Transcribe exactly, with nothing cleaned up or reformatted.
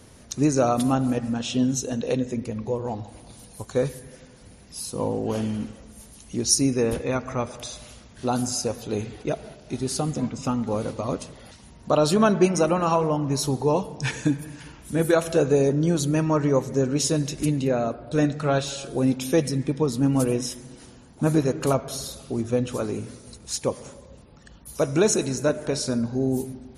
These are man-made machines and anything can go wrong, okay? So when you see the aircraft lands safely, yeah, it is something to thank God about. But as human beings, I don't know how long this will go. Maybe after the news memory of the recent India plane crash, when it fades in people's memories, maybe the claps will eventually stop. But blessed is that person who